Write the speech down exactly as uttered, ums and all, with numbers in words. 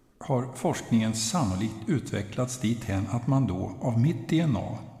har forskningen sannolikt utvecklats dithän att man då av mitt D N A